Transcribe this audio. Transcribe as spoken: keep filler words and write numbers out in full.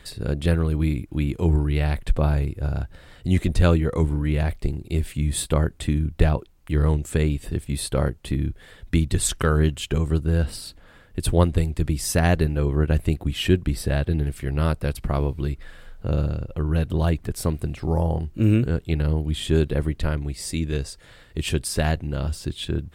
Uh, generally, we, we overreact by, uh, and you can tell you're overreacting if you start to doubt your own faith, if you start to be discouraged over this. It's one thing to be saddened over it. I think we should be saddened, and if you're not, that's probably uh, a red light that something's wrong. Mm-hmm. Uh, you know, we should, every time we see this, it should sadden us. It should